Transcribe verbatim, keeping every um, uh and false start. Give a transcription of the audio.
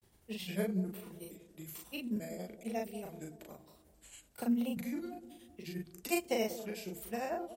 J'aime le poulet de fruits de mer et la viande de porc. Comme légumes, je déteste le chou-fleur